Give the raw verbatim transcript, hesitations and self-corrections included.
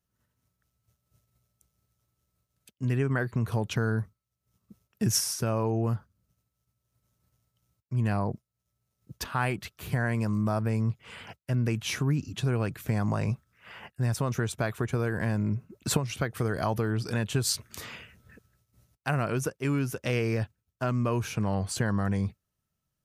Native American culture is so, you know, tight, caring, and loving, and they treat each other like family, and they have so much respect for each other and so much respect for their elders. And it just, I don't know, it was it was a emotional ceremony